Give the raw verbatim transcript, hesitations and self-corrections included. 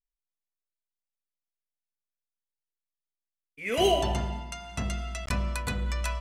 よっ